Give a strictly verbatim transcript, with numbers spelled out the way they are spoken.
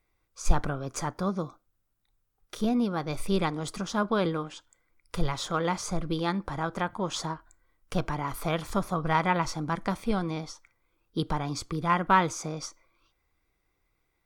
Se aprovecha todo. ¿Quién iba a decir a nuestros abuelos que las olas servían para otra cosa que para hacer zozobrar a las embarcaciones y para inspirar valses